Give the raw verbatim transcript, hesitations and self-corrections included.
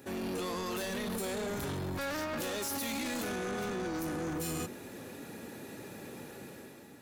Go anywhere next to you.